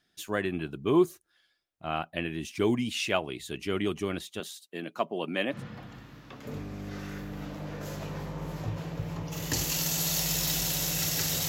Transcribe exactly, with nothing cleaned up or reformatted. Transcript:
right into the booth, uh, and it is Jody Shelley. So Jody will join us just in a couple of minutes.